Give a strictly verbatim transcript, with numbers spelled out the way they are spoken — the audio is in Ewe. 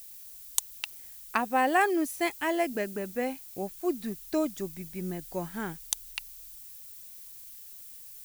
Aʋa la nu sẽ ale gbegbe be wòƒu du to dzo bibi me gɔ̃ hã.